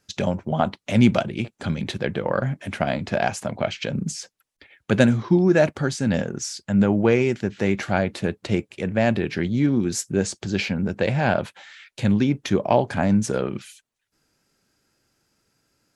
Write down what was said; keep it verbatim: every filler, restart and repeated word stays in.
don't want anybody coming to their door and trying to ask them questions. But then who that person is and the way that they try to take advantage or use this position that they have can lead to all kinds of